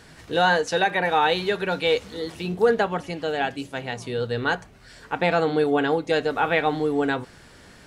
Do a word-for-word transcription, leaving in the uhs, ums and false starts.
Lo ha, se lo ha cargado ahí. Yo creo que el cincuenta por ciento de la teamfight ha sido de Matt. Ha pegado muy buena ulti, ha pegado muy buena